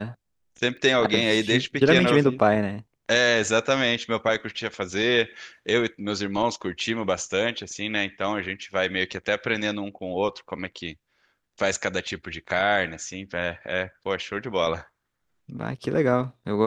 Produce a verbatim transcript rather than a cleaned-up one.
Sempre tem alguém aí, desde pequeno. Geralmente vem do eu pai, né? É, exatamente. Meu pai curtia fazer, eu e meus irmãos curtimos bastante, assim, né? Então a gente vai meio que até aprendendo um com o outro como é que faz cada tipo de carne, assim. É, é, pô, show de bola. Ah, que legal. Eu